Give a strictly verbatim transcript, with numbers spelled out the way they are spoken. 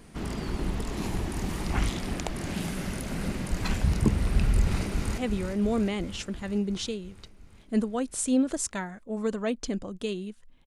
Heavier and more mannish from having been shaved, and the white seam of the scar over the right temple gave,